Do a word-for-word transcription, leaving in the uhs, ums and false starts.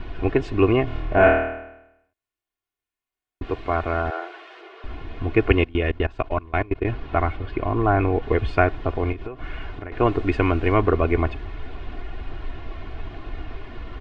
Mungkin sebelumnya uh, untuk para mungkin penyedia jasa online gitu ya, transaksi online, website ataupun itu, mereka untuk bisa menerima berbagai macam